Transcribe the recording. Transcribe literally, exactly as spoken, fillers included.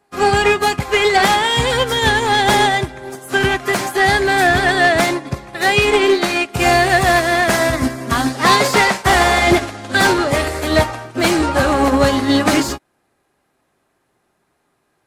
غربك بالامان صرت بزمان غير اللي كان عم اعشق انا عم اخلق من اول وجديد.